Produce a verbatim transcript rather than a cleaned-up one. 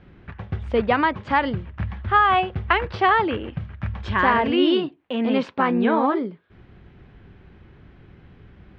Se llama Charlie. Hi, I'm Charlie. Charlie, en, en español. español.